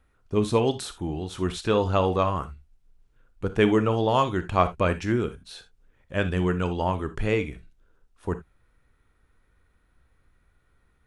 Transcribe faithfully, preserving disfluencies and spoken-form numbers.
Those old schools were still held on, but they were no longer taught by Druids, and they were no longer pagan, for